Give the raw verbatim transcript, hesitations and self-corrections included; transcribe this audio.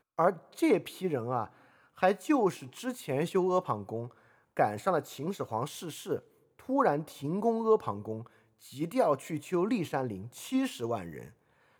而这批人啊，还就是之前修阿房宫，赶上了秦始皇逝世，突然停工阿房宫，急调去修骊山陵，七十万人。